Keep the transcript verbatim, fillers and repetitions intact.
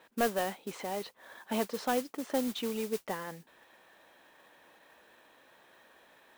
"Mother," he said, "I have decided to send Julie with Dan."